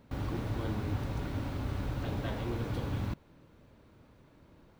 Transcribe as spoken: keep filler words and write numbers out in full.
มันแต่งแต่งให้มันจบ